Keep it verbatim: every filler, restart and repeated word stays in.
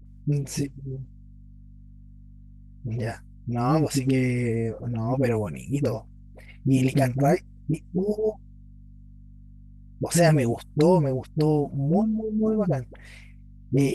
Mm, sí, ya. No, pues sí que, no, pero bonito. Y el Canray, y, uh, o sea, me gustó, me gustó muy, muy, muy bacán. Eh,